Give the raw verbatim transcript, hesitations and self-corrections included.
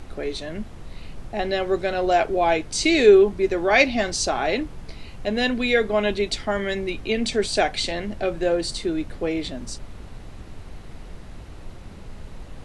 equation. And then we're going to let y two be the right-hand side. And then we are going to determine the intersection of those two equations.